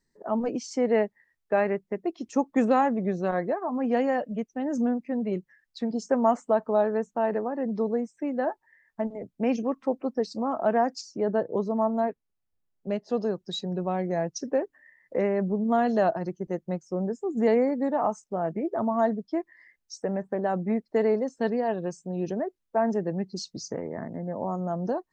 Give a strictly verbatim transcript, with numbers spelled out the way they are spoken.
Ama iş yeri Gayrettepe ki çok güzel bir güzergah ama yaya gitmeniz mümkün değil. Çünkü işte Maslak var vesaire var. Yani dolayısıyla hani mecbur toplu taşıma araç ya da o zamanlar metro da yoktu, şimdi var gerçi de. E, bunlarla hareket etmek zorundasınız. Yayaya göre asla değil ama halbuki işte mesela Büyükdere ile Sarıyer arasını yürümek bence de müthiş bir şey yani. Yani o anlamda